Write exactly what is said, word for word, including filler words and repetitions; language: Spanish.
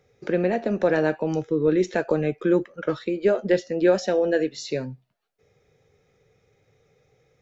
Su primera temporada como futbolista con el club rojillo descendió a Segunda División.